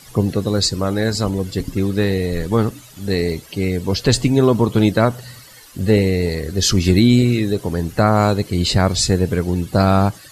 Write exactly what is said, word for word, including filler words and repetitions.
com totes les setmanes, amb l'objectiu de, bueno, de que vostès tinguin l'oportunitat de, de suggerir, de comentar, de queixar-se, de preguntar,